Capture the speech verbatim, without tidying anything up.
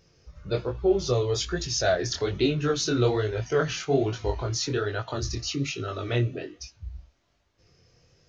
The proposal was criticized for dangerously lowering the threshold for considering a constitutional amendment.